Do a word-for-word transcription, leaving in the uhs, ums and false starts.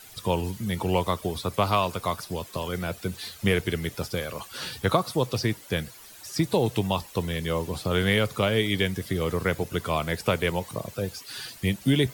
ollut niin kuin lokakuussa, että vähän alta kaksi vuotta oli näiden mielipidemittaisten ero. Ja kaksi vuotta sitten sitoutumattomien joukossa, eli ne, jotka ei identifioidu republikaaneiksi tai demokraateiksi, niin yli